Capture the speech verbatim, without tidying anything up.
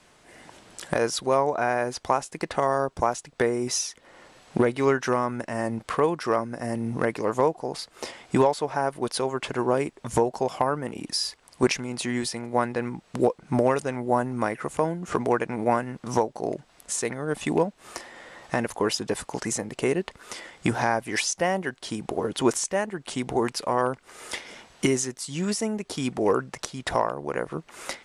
as well as plastic guitar, plastic bass, regular drum, and pro drum, and regular vocals. You also have what's over to the right, vocal harmonies, which means you're using one than more than one microphone for more than one vocal singer, if you will. And of course the difficulties indicated. You have your standard keyboards. What standard keyboards are is it's using the keyboard, the keytar, whatever,